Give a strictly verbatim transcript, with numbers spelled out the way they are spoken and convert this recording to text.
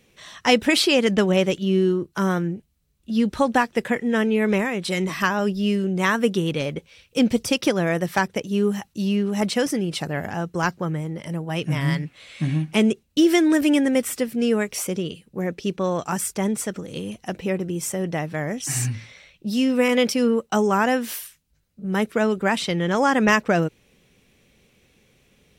I appreciated the way that you um, you pulled back the curtain on your marriage and how you navigated, in particular, the fact that you you had chosen each other, a Black woman and a white man. Mm-hmm. Mm-hmm. And even living in the midst of New York City, where people ostensibly appear to be so diverse, mm-hmm. you ran into a lot of microaggression and a lot of macro.